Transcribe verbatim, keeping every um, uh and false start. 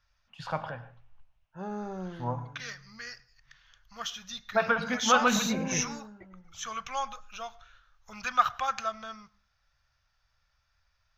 tu seras prêt. Oh. Tu vois. Ok, mais moi je te dis que, bah, parce que moi, moi je vous dis, joue okay. sur le plan de genre, on ne démarre pas de la même